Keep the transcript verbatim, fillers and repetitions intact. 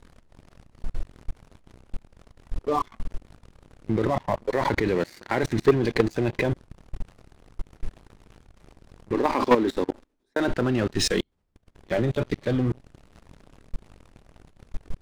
بالراحة بالراحة بالراحة كده بس، عارف الفيلم ده كان سنة كام؟ بالراحة خالص اهو، سنة تمانية وتسعين. يعني انت بتتكلم